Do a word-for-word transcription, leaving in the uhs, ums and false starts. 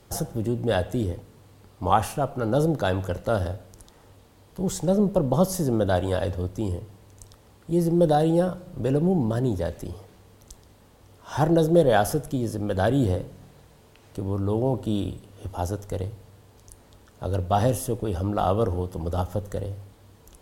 सियासत वजूद में आती है, माशरा अपना नज़म कायम करता है, तो उस नज़म पर बहुत सी ज़िम्मेदारियाँ आयद होती हैं। ये ज़िम्मेदारियाँ बेलूम मानी जाती हैं। हर नज़म रियासत की ये ज़िम्मेदारी है कि वो लोगों की हिफाजत करे, अगर बाहर से कोई हमला आवर हो तो मुदाफ़त करे,